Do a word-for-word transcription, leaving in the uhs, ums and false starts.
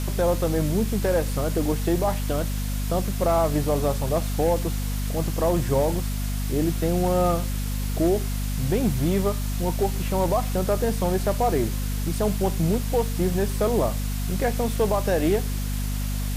Uma tela também muito interessante, eu gostei bastante, tanto para a visualização das fotos quanto para os jogos. Ele tem uma cor bem viva, uma cor que chama bastante a atenção nesse aparelho. Isso é um ponto muito positivo nesse celular. Em questão de sua bateria,